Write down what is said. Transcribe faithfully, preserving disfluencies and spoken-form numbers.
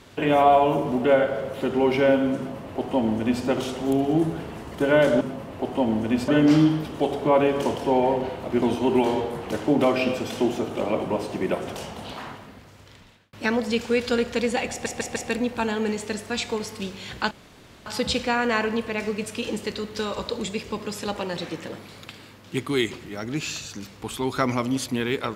Materiál bude předložen potom ministerstvu, které potom ministerstvo bude mít podklady pro to, aby rozhodlo, jakou další cestou se v téhle oblasti vydat. Já moc děkuji tolik tedy za expertní panel Ministerstva školství. A co čeká Národní pedagogický institut, o to už bych poprosila pana ředitele. Děkuji. Já když poslouchám hlavní směry a